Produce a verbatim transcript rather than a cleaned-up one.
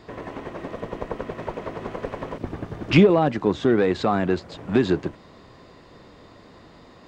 Geological Survey scientists visit the